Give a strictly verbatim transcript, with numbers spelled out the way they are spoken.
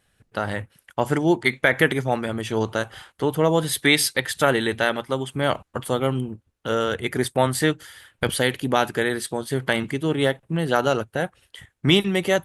होता है, और फिर वो एक पैकेट के फॉर्म में हमें शो होता है। तो थोड़ा बहुत स्पेस एक्स्ट्रा ले लेता है, मतलब उसमें। और तो अगर हम अ, एक रिस्पॉन्सिव वेबसाइट की बात करें, रिस्पॉन्सिव टाइम की, तो रिएक्ट में ज़्यादा लगता है। मीन में क्या